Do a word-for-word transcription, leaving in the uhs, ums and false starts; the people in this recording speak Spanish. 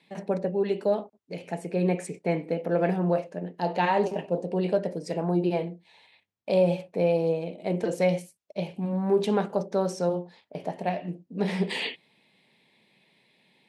transporte público es casi que inexistente, por lo menos en Weston. Acá el transporte público te funciona muy bien. Este, entonces es mucho más costoso. Estás tra-